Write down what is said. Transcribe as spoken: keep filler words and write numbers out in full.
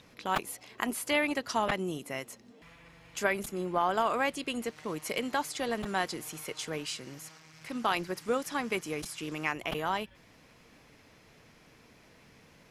lights and steering the car when needed. Drones, meanwhile, are already being deployed to industrial and emergency situations, combined with real-time video streaming and A I.